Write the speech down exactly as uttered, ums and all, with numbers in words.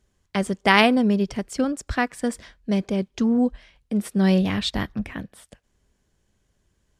Also deine Meditationspraxis, mit der du ins neue Jahr starten kannst.